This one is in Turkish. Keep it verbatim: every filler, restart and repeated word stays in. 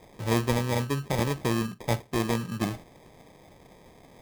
Her zaman yanında bir tane de koyun, taksiyle birisi